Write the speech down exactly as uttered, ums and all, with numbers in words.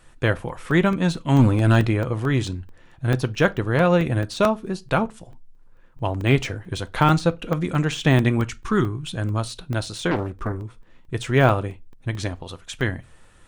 Therefore, freedom is only an idea of reason, and its objective reality in itself is doubtful, while nature is a concept of the understanding which proves, and must necessarily prove, its reality in examples of experience.